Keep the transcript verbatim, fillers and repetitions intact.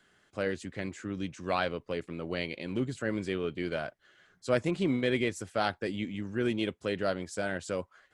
players who can truly drive a play from the wing, and Lucas Raymond's able to do that. So I think he mitigates the fact that you you really need a play driving center. So